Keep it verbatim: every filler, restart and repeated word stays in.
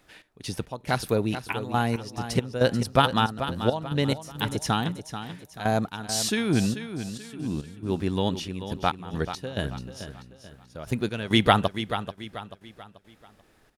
which is the podcast where we analyse Tim Burton's Batman one minute at a time. Um, and soon, soon, we'll be launching into Batman Returns. So I think we're going to rebrand the rebrand the rebrand the rebrand the rebrand the